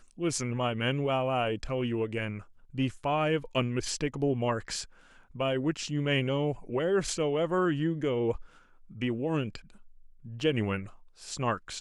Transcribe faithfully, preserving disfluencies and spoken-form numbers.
Listen, my men, while I tell you again the five unmistakable marks by which you may know wheresoever you go the warranted, genuine Snarks.